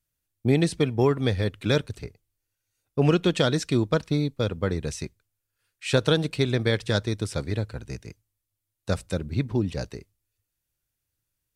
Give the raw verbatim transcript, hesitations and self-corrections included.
Municipal board میں head clerk تھے۔ عمر تو چالیس کے اوپر تھی پر بڑے رسک، شطرنج کھیلنے بیٹھ جاتے تو سویرا کر دیتے، دفتر بھی بھول جاتے۔